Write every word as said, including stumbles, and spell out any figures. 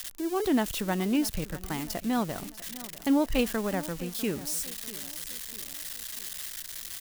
We want enough to run a newspaper plant at Millville, and we'll pay for whatever we use.